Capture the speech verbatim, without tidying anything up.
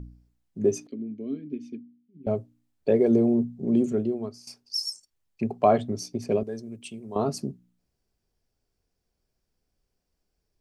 Daí você toma um banho, daí você já pega, lê um, um livro ali, umas cinco páginas, assim, sei lá, dez minutinhos no máximo.